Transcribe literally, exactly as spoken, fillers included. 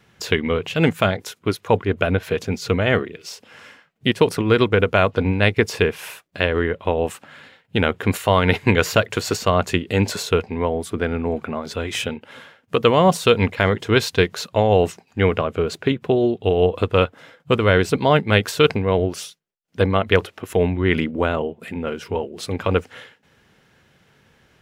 too much, and in fact was probably a benefit in some areas. You talked a little bit about the negative area of, you know, confining a sector of society into certain roles within an organization. But there are certain characteristics of neurodiverse people or other other areas that might make certain roles, they might be able to perform really well in those roles and kind of